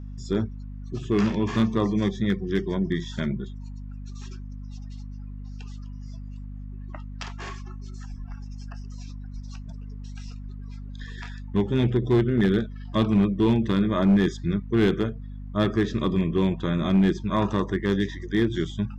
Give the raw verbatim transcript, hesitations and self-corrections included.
ise bu sorunu ortadan kaldırmak için yapılacak olan bir işlemdir. Nokta nokta koyduğum yere adını, doğum tarihini ve anne ismini, buraya da arkadaşın adını, doğum tarihini, anne ismini alt alta gelecek şekilde yazıyorsun.